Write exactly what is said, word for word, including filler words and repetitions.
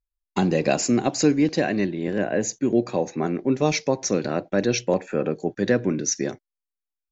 An der Gassen absolvierte er eine Lehre als Bürokaufmann und war Sportsoldat bei der Sportfördergruppe der Bundeswehr.